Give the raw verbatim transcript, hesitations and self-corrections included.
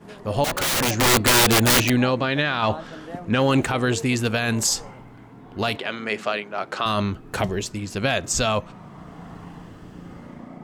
The whole is real good, and as you know by now, no one covers these events like M M A Fighting dot com covers these events. So